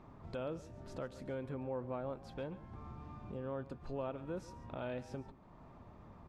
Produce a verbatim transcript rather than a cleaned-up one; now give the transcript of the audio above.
does, it starts to go into a more violent spin. In order to pull out of this, I simply